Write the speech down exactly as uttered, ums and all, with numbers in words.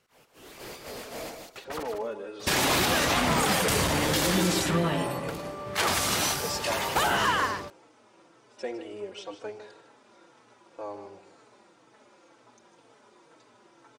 I don't know what it is. Destroyed. This guy thingy or something. Um.